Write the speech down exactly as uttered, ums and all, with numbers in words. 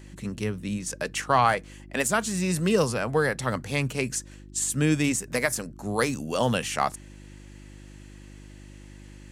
You can give these a try. And it's not just these meals. We're talking pancakes, smoothies. They got some great wellness shots.